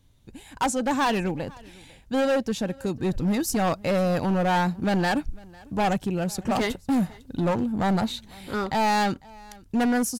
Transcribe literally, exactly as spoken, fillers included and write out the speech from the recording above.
Alltså det här är roligt. Vi var ute och körde kubb utomhus, jag eh, och några vänner. Bara killar såklart. Okay. Lol, vad annars? Mm. Eh, nej men så